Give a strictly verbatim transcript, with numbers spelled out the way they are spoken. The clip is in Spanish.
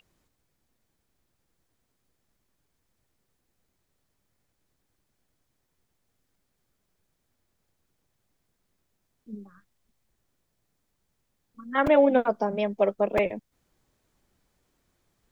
Va. Mándame uno también por correo.